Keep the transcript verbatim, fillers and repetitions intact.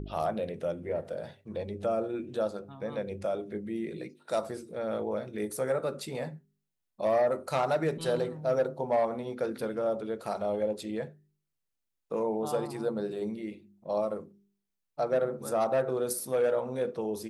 हाँ नैनीताल भी आता है, नैनीताल जा सकते हैं। हाँ। नैनीताल पे भी लाइक काफी अ, वो है, लेक्स वगैरह तो अच्छी हैं। और खाना भी अच्छा है, लाइक हम्म। अगर कुमाऊनी कल्चर का तुझे खाना वगैरह चाहिए तो वो हाँ सारी चीजें हाँ। मिल जाएंगी। और अगर बट ज्यादा टूरिस्ट वगैरह होंगे तो उसी